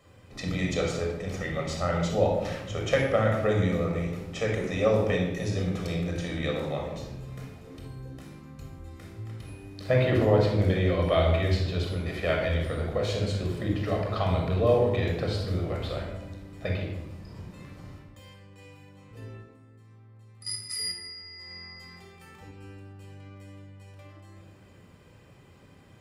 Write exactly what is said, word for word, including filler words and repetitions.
to be adjusted in three months' time as well. So check back regularly, check if the yellow pin is in between the two yellow lines. Thank you for watching the video about gears adjustment. If you have any further questions, feel free to drop a comment below or get in touch through the website. Thank you.